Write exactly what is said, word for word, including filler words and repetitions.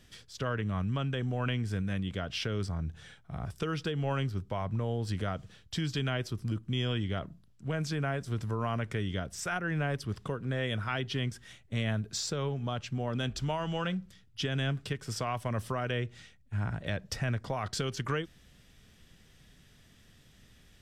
starting on Monday mornings, and then you got shows on uh, Thursday mornings with Bob Knowles. You got Tuesday nights with Luke Neal. You got Wednesday nights with Veronica. You got Saturday nights with Courtney and Hijinks, and so much more. And then tomorrow morning, Jen M kicks us off on a Friday uh, at ten o'clock. So it's a great